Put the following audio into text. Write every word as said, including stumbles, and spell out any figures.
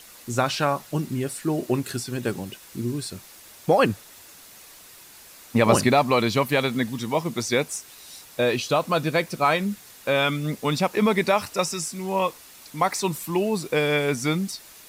Sascha und mir, Flo und Chris im Hintergrund. Liebe Grüße. Moin. Ja, was Moin. geht ab, Leute? Ich hoffe, ihr hattet eine gute Woche bis jetzt. Äh, ich starte mal direkt rein. Ähm, und ich habe immer gedacht, dass es nur Max und Flo äh, sind,